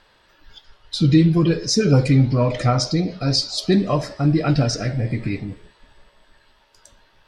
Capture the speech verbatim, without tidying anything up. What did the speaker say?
Zudem wurde Silver King Broadcasting als Spin-off an die Anteilseigner gegeben.